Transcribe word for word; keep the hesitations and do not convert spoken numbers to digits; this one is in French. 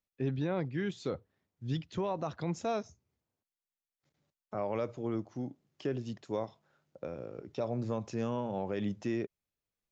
Eh bien, Gus, victoire d'Arkansas. Alors là, pour le coup, quelle victoire. Euh, quarante vingt et un, en réalité,